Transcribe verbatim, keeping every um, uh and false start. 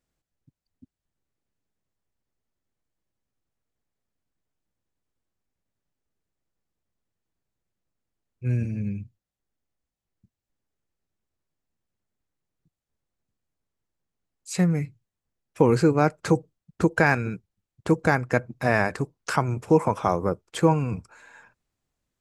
อืมใช่ไหมผมรู้สึกว่าทุกทุกการทุกการกัดเอ่อทุกคำพูดของเขาแบบช่วง